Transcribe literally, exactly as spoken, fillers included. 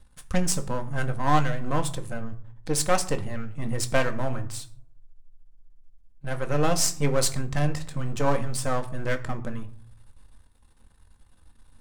of principle and of honor in most of them, disgusted him in his better moments. Nevertheless, he was content to enjoy himself in their company.